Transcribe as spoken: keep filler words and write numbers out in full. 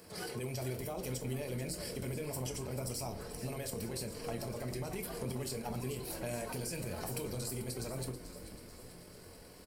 d'un jardí vertical que a més combina elements que permeten una formació absolutament transversal. No només contribueixen a lluitar contra el canvi climàtic, contribueixen a mantenir eh, que el centre a futur doncs, estigui més preservat, més